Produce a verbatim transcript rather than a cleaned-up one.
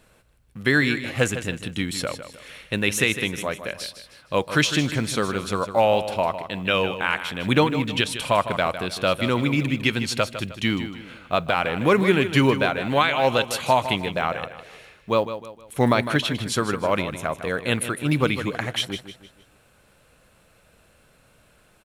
very hesitant to do so. And they say things like this. Oh, Christian conservatives are all talk and no action. And we don't need to just talk about this stuff. You know, we need to be given stuff to do about it. And what are we going to do about it? And why all the talking about it? Well, for my Christian conservative audience out there, and for anybody who actually